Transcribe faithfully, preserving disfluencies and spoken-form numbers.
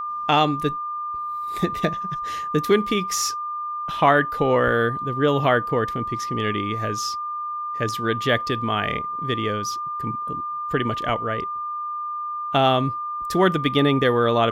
Um, the the Twin Peaks hardcore, the real hardcore Twin Peaks community has has rejected my videos com- pretty much outright. Um, toward the beginning, there were a lot of